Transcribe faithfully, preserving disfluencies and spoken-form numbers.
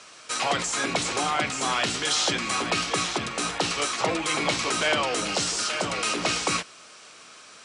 Hearts entwined, my mission, the tolling of the bells.